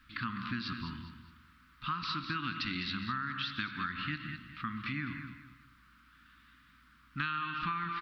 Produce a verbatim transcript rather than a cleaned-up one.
become visible. Possibilities emerge that were hidden from view. Now, far